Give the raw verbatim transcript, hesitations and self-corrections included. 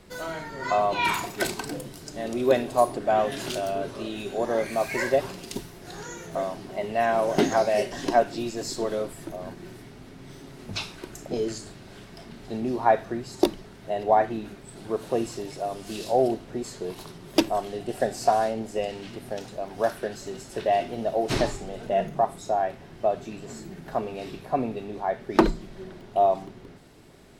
Um, and we went and talked about uh, the order of Melchizedek, um, and now how that how Jesus sort of um, is the new high priest, and why he replaces um, the old priesthood. Um, the different signs and different um, references to that in the Old Testament that prophesy about Jesus coming and becoming the new high priest. Um,